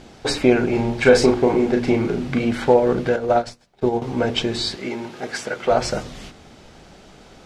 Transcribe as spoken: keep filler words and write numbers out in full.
Atmosphere in dressing room in the team before the last two matches in Ekstraklasa?